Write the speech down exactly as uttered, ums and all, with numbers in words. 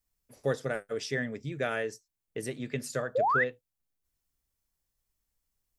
of course, what I was sharing with you guys is that you can start to put